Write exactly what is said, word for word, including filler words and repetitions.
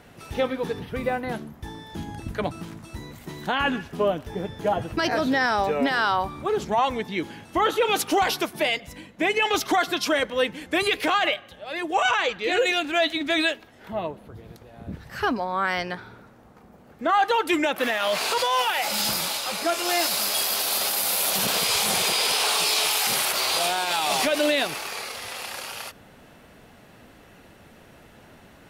Can we go get the tree down there? Come on. Ah, this is fun. Good God. Michael, no, dumb. no. What is wrong with you? First you almost crushed the fence, then you almost crushed the trampoline, then you cut it. I mean, why, dude? Get a needle and thread, you can fix it. Oh, forget it, Dad. Come on. No, don't do nothing else. Come on! I'm cutting the limb. Wow. I'm cutting the limb.